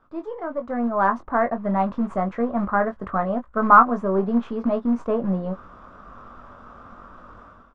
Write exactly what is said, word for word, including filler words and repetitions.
Did you know that during the last part of the nineteenth century and part of the twentieth, Vermont was the leading cheese-making state in the United States?